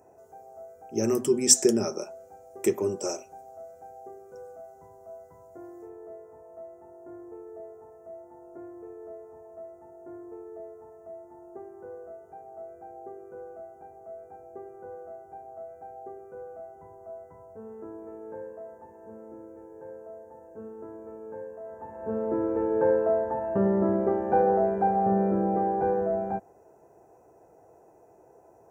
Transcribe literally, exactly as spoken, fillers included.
Ya no tuviste nada que contar.